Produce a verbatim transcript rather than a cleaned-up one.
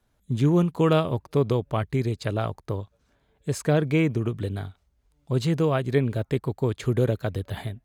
ᱡᱩᱣᱟᱹᱱ ᱠᱚᱲᱟ ᱚᱠᱛᱚ ᱫᱚ ᱯᱟᱨᱴᱤ ᱨᱮ ᱪᱟᱞᱟᱜ ᱚᱠᱛᱚ ᱮᱥᱠᱟᱨ ᱜᱮᱭ ᱫᱩᱲᱩᱵ ᱞᱮᱱᱟ ᱚᱡᱮ ᱫᱚ ᱟᱡᱨᱮᱱ ᱜᱟᱛᱮ ᱠᱚᱠᱚ ᱪᱷᱩᱰᱟᱹᱨ ᱟᱠᱟᱫᱮ ᱛᱟᱦᱮᱸᱫ ᱾